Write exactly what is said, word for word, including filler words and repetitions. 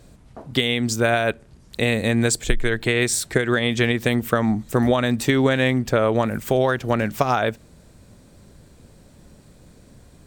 games that, in, in this particular case, could range anything from, from one and two winning to one and four to one and five.